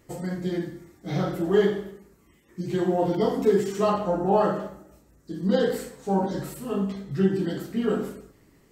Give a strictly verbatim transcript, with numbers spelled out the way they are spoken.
maintain a healthy weight. P K water doesn't taste flat or boiled. It makes for an excellent drinking experience.